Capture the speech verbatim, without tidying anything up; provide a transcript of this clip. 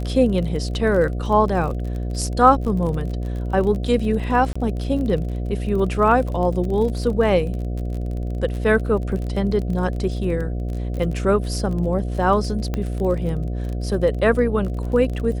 king in his terror called out, "Stop a moment! I will give you half my kingdom if you will drive all the wolves away." But Ferko pretended not to hear, and drove some more thousands before him, so that everyone quaked with